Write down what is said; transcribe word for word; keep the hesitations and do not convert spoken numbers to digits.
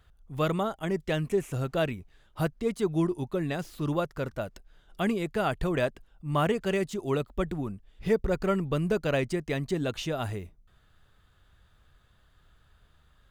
वर्मा आणि त्यांचे सहकारी हत्येचे गूढ उकलण्यास सुरुवात करतात आणि एका आठवड्यात मारेकऱ्याची ओळख पटवून हे प्रकरण बंद करायचे त्यांचे लक्ष्य आहे.